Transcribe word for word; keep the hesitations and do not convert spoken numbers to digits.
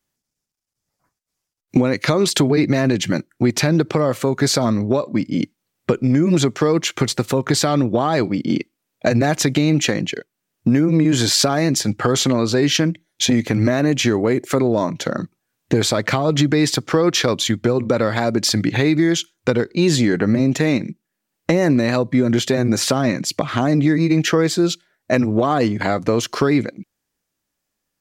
When it comes to weight management, we tend to put our focus on what we eat, but Noom's approach puts the focus on why we eat, and that's a game changer. Noom uses science and personalization so you can manage your weight for the long term. Their psychology-based approach helps you build better habits and behaviors that are easier to maintain. And they help you understand the science behind your eating choices and why you have those cravings.